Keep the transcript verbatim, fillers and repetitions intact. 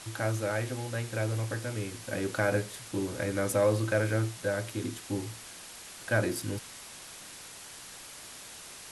casar e já vão dar entrada no apartamento. Aí o cara, tipo, aí nas aulas o cara já dá aquele, tipo, cara, isso não